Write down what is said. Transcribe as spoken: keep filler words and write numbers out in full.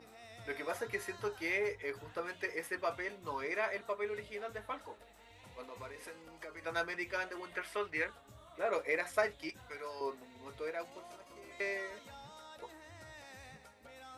Lo que pasa es que siento que eh, justamente ese papel no era el papel original de Falcon. Cuando aparece en Capitán América de Winter Soldier, claro, era sidekick, pero no, esto era un personaje...